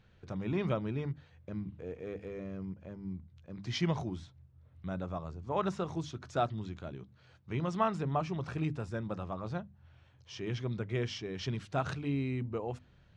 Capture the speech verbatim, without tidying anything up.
את המילים, והמילים הם, הם, הם, הם תשעים אחוז מהדבר הזה, ועוד עשרה אחוז של קצת מוזיקליות. ועם הזמן זה משהו מתחיל להתאזן בדבר הזה, שיש גם דגש שנפתח לי באופן